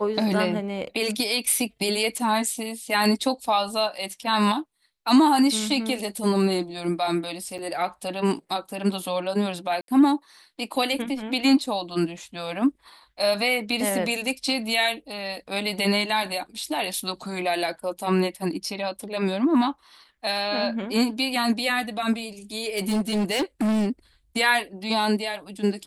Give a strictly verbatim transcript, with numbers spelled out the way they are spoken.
O yüzden Öyle. hani Bilgi eksik, bilgi yetersiz. Yani çok fazla etken var. Ama hani hı şu hı, şekilde tanımlayabiliyorum ben böyle şeyleri. Aktarım, aktarımda zorlanıyoruz belki ama bir hı kolektif hı. bilinç olduğunu düşünüyorum. Ee, ve birisi Evet. bildikçe diğer e, öyle deneyler de yapmışlar ya Sudoku'yla alakalı tam net hani içeriği hatırlamıyorum ama Hı hı. e, bir yani bir yerde ben bir ilgiyi edindiğimde diğer dünyanın diğer ucundaki